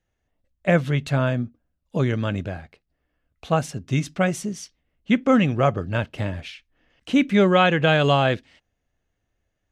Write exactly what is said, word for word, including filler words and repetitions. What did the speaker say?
every time or your money back. Plus, at these prices, you're burning rubber, not cash. Keep your ride or die alive